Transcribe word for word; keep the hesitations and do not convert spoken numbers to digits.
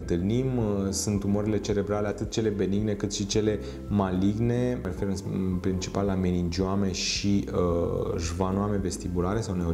Întâlnim sunt tumorile cerebrale, atât cele benigne cât și cele maligne, mă refer în principal la meningioame și uh, jvanoame vestibulare sau